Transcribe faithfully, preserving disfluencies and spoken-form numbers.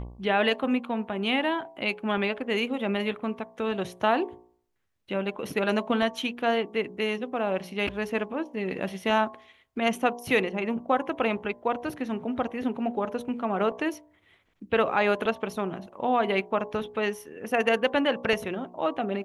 Ya hablé con mi compañera, eh, como la amiga que te dijo, ya me dio el contacto del hostal. Ya hablé, co- estoy hablando con la chica de, de, de eso para ver si ya hay reservas, de, así sea, me da estas opciones. Hay de un cuarto, por ejemplo, hay cuartos que son compartidos, son como cuartos con camarotes, pero hay otras personas. O allá hay cuartos, pues, o sea, ya depende del precio, ¿no? O también hay